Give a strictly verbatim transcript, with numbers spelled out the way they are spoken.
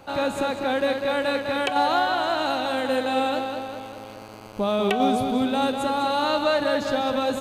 कसा कडकड कडाडला पाऊस फुलाचा वर्षाव